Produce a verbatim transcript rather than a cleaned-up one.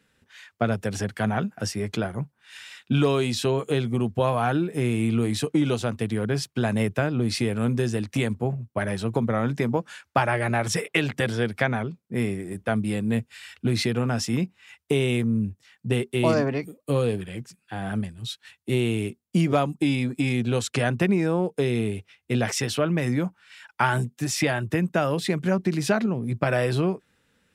para Tercer Canal, así de claro. Lo hizo el Grupo Aval eh, y lo hizo y los anteriores, Planeta, lo hicieron desde El Tiempo, para eso compraron El Tiempo, para ganarse el Tercer Canal, eh, también eh, lo hicieron así. Eh, de, eh, Odebrecht. Odebrecht, nada menos. Eh, y, va, y, y los que han tenido eh, el acceso al medio han, se han tentado siempre a utilizarlo y para eso